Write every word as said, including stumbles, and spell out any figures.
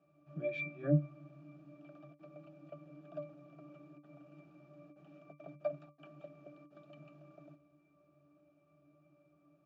information here.